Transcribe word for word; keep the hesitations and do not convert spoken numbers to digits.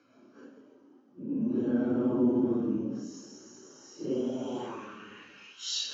No one says.